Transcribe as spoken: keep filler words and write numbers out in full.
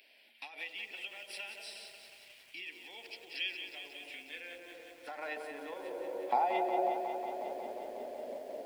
Ավելի հզորացած իր ողջ ուժերն ու կարողությունները ծառայեցնելով հայ